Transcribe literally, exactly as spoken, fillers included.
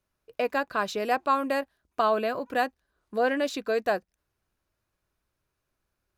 एका खाशेल्या पांवड्यार पावले उपरांत वर्ण शिकयतात.